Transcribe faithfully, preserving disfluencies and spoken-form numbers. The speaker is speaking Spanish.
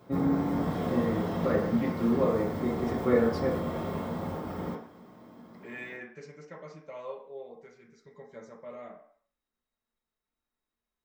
Eh, por ahí en YouTube a ver qué, qué se puede hacer. Eh, ¿te sientes capacitado o te sientes con confianza para